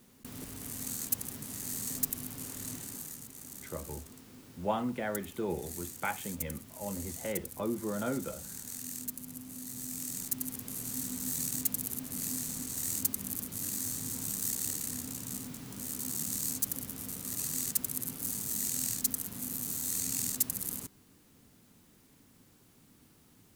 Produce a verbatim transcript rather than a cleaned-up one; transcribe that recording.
trouble. One garage door was bashing him on his head over and over.